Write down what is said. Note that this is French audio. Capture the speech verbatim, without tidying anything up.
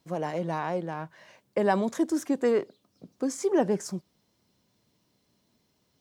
Voilà, elle a elle a elle a montré tout ce qui était possible avec son